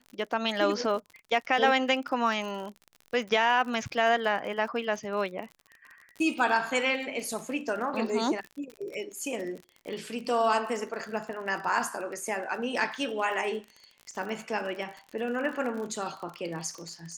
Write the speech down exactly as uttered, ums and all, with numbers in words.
Yo también la Sí, uso. Y acá la venden como en, pues ya mezclada la, el ajo y la cebolla. Sí, para hacer el, el sofrito, ¿no? Que le Ujú. dicen aquí. El- sí, el, el frito antes de, por ejemplo, hacer una pasta o lo que sea. A mí aquí igual ahí está mezclado ya. Pero no le ponen mucho ajo aquí en las cosas.